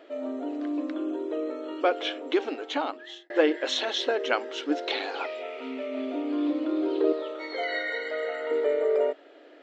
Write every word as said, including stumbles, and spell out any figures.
But given the chance, they assess their jumps with care.